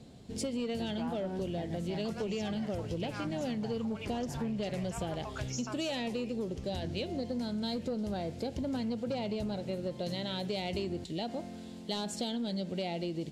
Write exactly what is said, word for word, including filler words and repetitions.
പച്ച ജീരകമാണെങ്കിൽ കുഴപ്പമില്ല കേട്ടോ, ജീരകപ്പൊടിയാണെങ്കിൽ കുഴപ്പമില്ല. പിന്നെ വേണ്ടത് ഒരു മുക്കാൽ സ്പൂൺ ഗരം മസാല, ഇത്രയും ആഡ് ചെയ്ത് കൊടുക്കുക ആദ്യം. എന്നിട്ട് നന്നായിട്ട് ഒന്ന് വഴറ്റുക. പിന്നെ മഞ്ഞൾപ്പൊടി ആഡ് ചെയ്യാൻ മറക്കരുത് കേട്ടോ, ഞാൻ ആദ്യം ആഡ് ചെയ്തിട്ടില്ല, അപ്പോൾ ലാസ്റ്റാണ് മഞ്ഞൾപ്പൊടി ആഡ് ചെയ്തിരിക്കുന്നത്.